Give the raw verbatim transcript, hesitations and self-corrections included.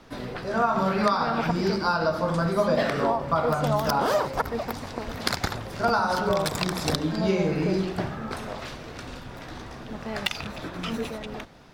Eravamo arrivati alla forma di governo parlamentare. Tra l'altro, notizia di ieri